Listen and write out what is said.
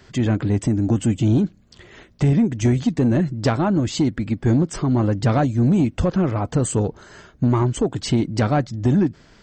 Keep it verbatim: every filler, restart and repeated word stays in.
주장 글레틴 고주진 대림 조이기드네 자가노 셰피기 뻬무 참말라 자가 유미 토탄 라타소 만속치 자가지 들